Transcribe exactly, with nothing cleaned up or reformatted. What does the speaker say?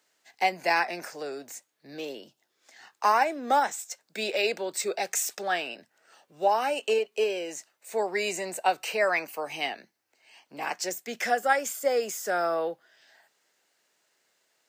And that includes me. I must be able to explain why it is for reasons of caring for him. Not just because I say so,